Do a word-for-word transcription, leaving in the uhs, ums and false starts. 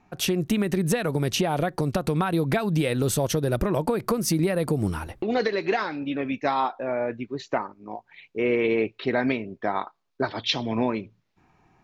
A centimetri zero, come ci ha raccontato Mario Gaudiello, socio della Proloco e consigliere comunale. Una delle grandi novità eh, di quest'anno è che la menta la facciamo noi.